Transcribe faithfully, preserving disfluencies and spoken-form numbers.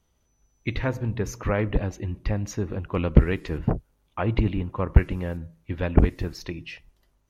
It has been described as intensive and collaborative, ideally incorporating an evaluative stage.